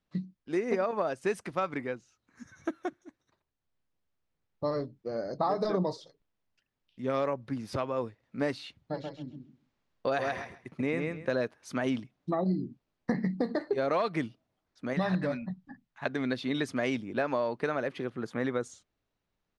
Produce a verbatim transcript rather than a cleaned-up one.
ليه يابا سيسك فابريجاس. طيب آه، تعالى دوري ابدأ. مصر. يا ربي صعب قوي، ماشي. ماشي. واحد اتنين تلاتة، اسماعيلي. اسماعيلي. يا راجل، اسماعيلي حد مانجا. من حد من الناشئين الاسماعيلي؟ لا، ما هو كده ما لعبش غير في الاسماعيلي بس.